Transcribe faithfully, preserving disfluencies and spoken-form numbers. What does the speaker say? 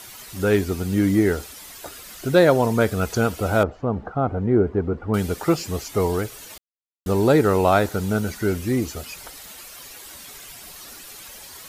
days of the new year. Today I want to make an attempt to have some continuity between the Christmas story and the later life and ministry of Jesus.